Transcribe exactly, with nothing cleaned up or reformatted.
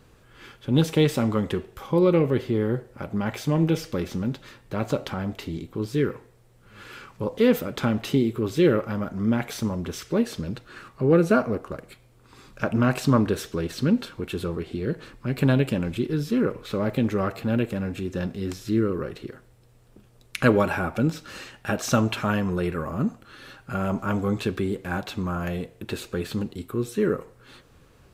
So in this case, I'm going to pull it over here at maximum displacement. That's at time t equals zero. Well, if at time t equals zero, I'm at maximum displacement, well, what does that look like? At maximum displacement, which is over here, my kinetic energy is zero. So I can draw kinetic energy then is zero right here. And what happens at some time later on, um, I'm going to be at my displacement equals zero.